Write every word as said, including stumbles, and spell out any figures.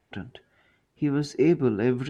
He was able every